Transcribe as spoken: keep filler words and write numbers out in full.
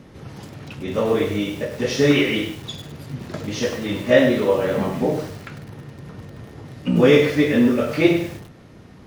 بدوره التشريعي بشكل كامل وغير منطوق. ويكفي أن نؤكد